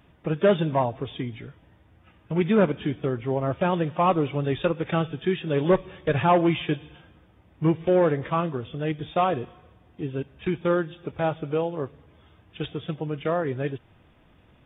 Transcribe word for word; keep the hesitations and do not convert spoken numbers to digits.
but it does involve procedure. And we do have a two-thirds rule. And our founding fathers, when they set up the Constitution, they looked at how we should move forward in Congress. And they decided, is it two-thirds to pass a bill or just a simple majority? And they decided.